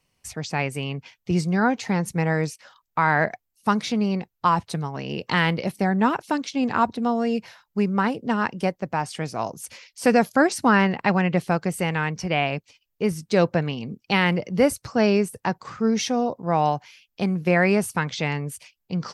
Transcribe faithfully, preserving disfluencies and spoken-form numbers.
exercising, these neurotransmitters are functioning optimally. And if they're not functioning optimally, we might not get the best results. So the first one I wanted to focus in on today is dopamine. And this plays a crucial role in various functions, including